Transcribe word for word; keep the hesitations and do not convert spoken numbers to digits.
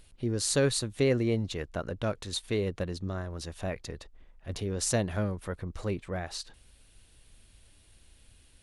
He was so severely injured that the doctors feared that his mind was affected, and he was sent home for complete rest.